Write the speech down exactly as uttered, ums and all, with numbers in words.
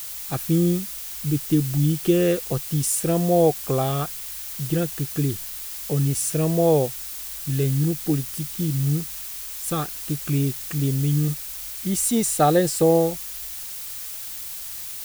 afin betebui ke otisramo kla grand kekle onisramo le nu politiki nu sa kekle kle menu ici salen so